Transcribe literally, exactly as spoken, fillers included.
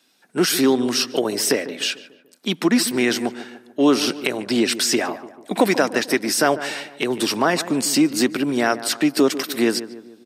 nos filmes ou em séries. E por isso mesmo, hoje é um dia especial. O convidado desta edição é um dos mais conhecidos e premiados escritores portugueses.